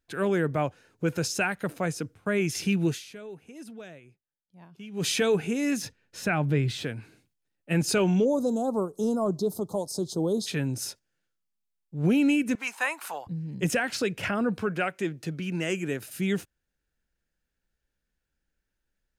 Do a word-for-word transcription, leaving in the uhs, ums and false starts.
earlier about with the sacrifice of praise, he will show his way. Yeah. He will show his salvation. And so more than ever in our difficult situations, we need to be thankful. Mm-hmm. It's actually counterproductive to be negative, fearful.